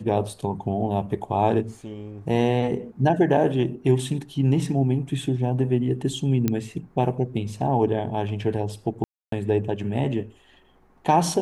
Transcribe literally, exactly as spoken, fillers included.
gados tocam na pecuária. Sim. É, na verdade, eu sinto que nesse momento isso já deveria ter sumido, mas se para para pensar, olhar, a gente olhar as populações da Idade Média, caça